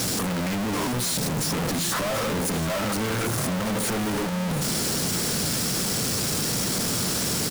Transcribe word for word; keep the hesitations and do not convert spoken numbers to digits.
from the neighborhoods that describe the narrative, not